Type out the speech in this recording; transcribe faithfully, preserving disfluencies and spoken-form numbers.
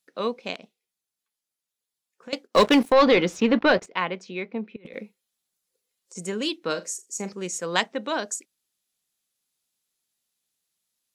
OK. Click Open Folder to see the books added to your computer. To delete books, simply select the books